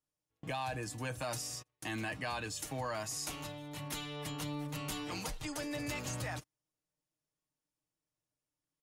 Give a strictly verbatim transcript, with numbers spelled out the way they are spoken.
God is with us and that God is for us. And what you in the next step?